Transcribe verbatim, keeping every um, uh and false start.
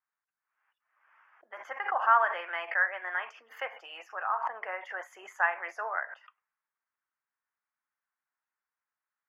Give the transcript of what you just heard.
The typical holidaymaker in the nineteen fifties would often go to a seaside resort.